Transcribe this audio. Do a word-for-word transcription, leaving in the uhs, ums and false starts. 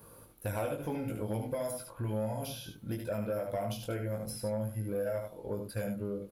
Der Haltepunkt Rombas-Coulanges liegt an der Bahnstrecke Saint-Hilaire-aux-Temples